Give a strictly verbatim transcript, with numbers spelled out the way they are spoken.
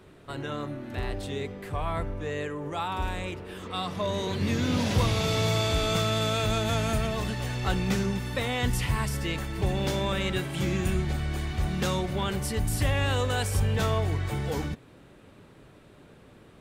On a magic carpet ride, a whole new world, a new fantastic point of view. No one to tell us no or